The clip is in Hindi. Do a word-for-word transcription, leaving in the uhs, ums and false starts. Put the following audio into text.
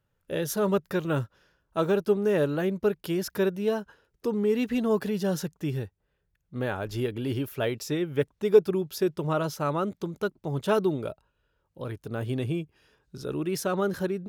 ऐसा मत करना। अगर तुमने एयरलाइन पर केस कर दिया तो मेरी भी नौकरी जा सकती है। मैं आज ही अगली ही फ़्लाइट से व्यक्तिगत रूप से तुम्हारा सामान तुम तक पहुँचा दूँगा। और इतना ही नहीं, ज़रूरी सामान खरीदने